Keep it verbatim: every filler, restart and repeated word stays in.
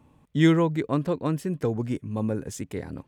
ꯌꯨꯔꯣꯒꯤ ꯑꯣꯟꯊꯣꯛ ꯑꯣꯟꯁꯤꯟ ꯇꯧꯕꯒꯤ ꯃꯃꯜ ꯑꯁꯤ ꯀꯌꯥꯅꯣ